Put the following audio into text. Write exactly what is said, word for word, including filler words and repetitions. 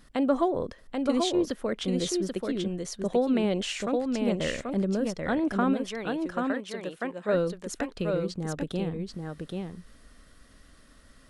And behold, and to behold, the shoes of fortune, this was the cue. This was the whole man shrunk together, and a most uncommon, uncommon journey of the front row of the spectators now began. Now began.